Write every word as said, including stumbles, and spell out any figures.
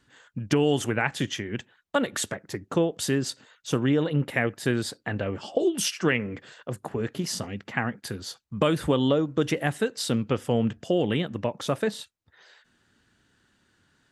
Doors with attitude, unexpected corpses, surreal encounters, and a whole string of quirky side characters. Both were low-budget efforts and performed poorly at the box office.